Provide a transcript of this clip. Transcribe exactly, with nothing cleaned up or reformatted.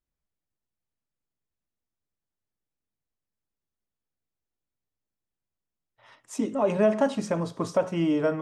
Sì, no, in realtà ci siamo spostati l'anno